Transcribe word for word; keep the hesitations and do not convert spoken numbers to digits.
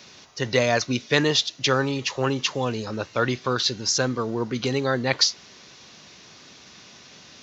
Today, as we finished Journey twenty twenty on the thirty-first of December, we're beginning our next